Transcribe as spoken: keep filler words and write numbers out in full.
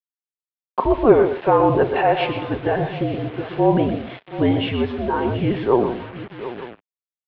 Cooper found a passion for dancing and performing when she was nine years old.